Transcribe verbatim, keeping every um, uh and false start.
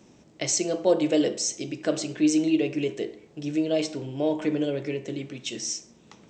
As Singapore develops it becomes increasingly regulated giving rise to more criminal regulatory breaches